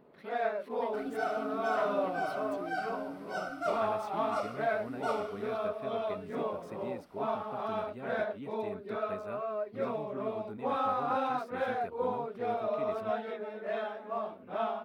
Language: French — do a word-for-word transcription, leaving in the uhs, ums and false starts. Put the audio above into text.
Prêt pour le Par la suite, on a eu un voyage d'affaires organisé par C D S Group en partenariat avec l'I F T M Topresa. Nous avons voulu redonner la parole à tous les intervenants pour évoquer les enjeux.